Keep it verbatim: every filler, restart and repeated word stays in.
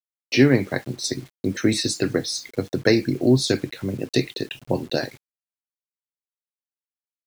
during pregnancy increases the risk of the baby also becoming addicted one day.